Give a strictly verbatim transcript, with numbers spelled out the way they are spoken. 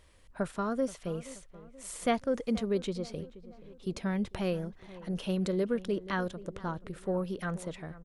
Her father's face settled into rigidity. He turned pale and came deliberately out of the plot before he answered her.